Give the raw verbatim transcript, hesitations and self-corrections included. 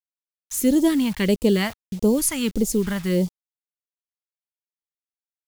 சிறுதானியம் கிடைக்கல, தோசை எப்படி சுடுறது?